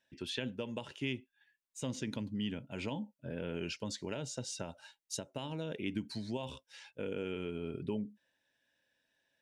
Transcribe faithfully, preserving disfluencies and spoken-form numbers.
social d'embarquer cent cinquante mille agents, euh, je pense que voilà, ça, ça, ça parle, et de pouvoir euh, donc